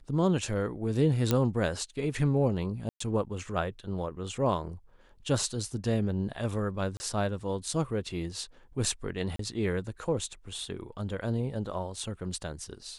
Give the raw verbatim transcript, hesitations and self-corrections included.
The monitor within his own breast gave him warning as to what was right and what was wrong, just as the daemon ever by the side of old Socrates whispered in his ear the course to pursue under any and all circumstances.